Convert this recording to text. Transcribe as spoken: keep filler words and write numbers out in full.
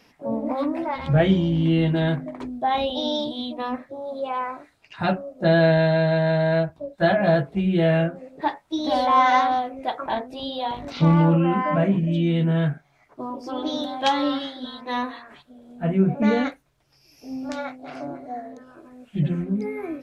بينة بينة حتى تأتي تأتي هم البينة. Are you here? You don't know?